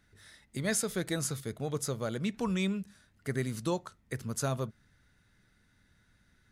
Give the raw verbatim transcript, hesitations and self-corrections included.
אם יש ספק, אין ספק, כמו בצבא, למי פונים כדי לבדוק את מצב